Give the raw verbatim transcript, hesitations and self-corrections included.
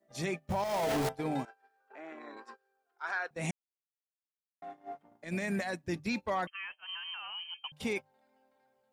Jake Paul was doing. And I had to and then at the deeper I kick